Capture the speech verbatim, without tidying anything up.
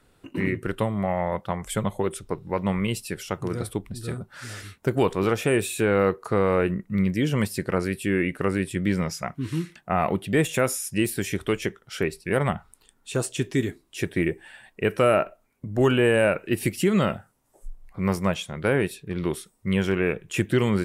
И притом там все находится в одном месте, в шаговой да, доступности. Да, да. Так вот, возвращаясь к недвижимости, к развитию и к развитию бизнеса. Угу. А, у тебя сейчас действующих точек шесть, верно? Сейчас четыре. четыре. Это более эффективно, однозначно, да ведь, Ильдус, нежели четырнадцать